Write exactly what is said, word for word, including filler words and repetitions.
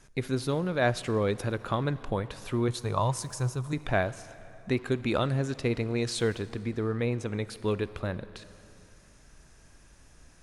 If the zone of asteroids had a common point through which they all successively passed, they could be unhesitatingly asserted to be the remains of an exploded planet.